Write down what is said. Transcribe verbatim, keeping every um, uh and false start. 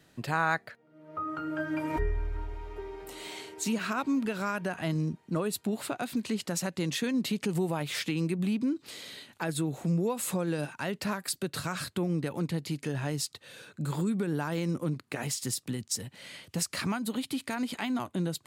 Guten Tag. Sie haben gerade ein neues Buch veröffentlicht, das hat den schönen Titel »Wo war ich stehen geblieben?« Also humorvolle Alltagsbetrachtung. Der Untertitel heißt »Grübeleien und Geistesblitze«. Das kann man so richtig gar nicht einordnen, das